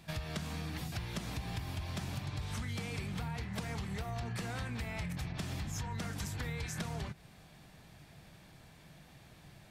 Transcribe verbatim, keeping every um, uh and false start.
Creating light where we all connect. From Earth to space, no one